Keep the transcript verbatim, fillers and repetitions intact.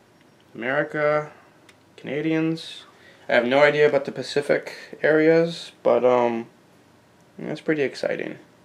America, Canadians. I have no idea about the Pacific areas, but um, it's pretty exciting.